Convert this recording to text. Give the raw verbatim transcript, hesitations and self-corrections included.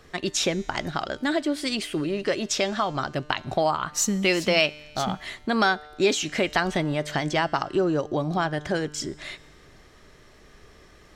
一千版好了，那它就是属于一个一千号码的版画，是，对不对？呃、那么也许可以当成你的传家宝，又有文化的特质。